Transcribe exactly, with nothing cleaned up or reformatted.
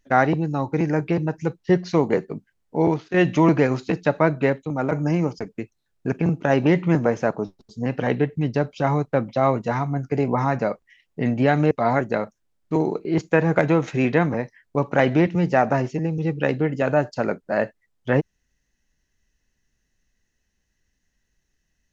सरकारी में नौकरी लग गई मतलब फिक्स हो गए तुम। वो उससे जुड़ गए, उससे चपक गए, अब तुम अलग नहीं हो सकते। लेकिन प्राइवेट में वैसा कुछ नहीं। प्राइवेट में जब चाहो तब जाओ, जहां मन करे वहां जाओ, इंडिया में बाहर जाओ। तो इस तरह का जो फ्रीडम है वह प्राइवेट में ज्यादा है, इसीलिए मुझे प्राइवेट ज्यादा अच्छा लगता है। रही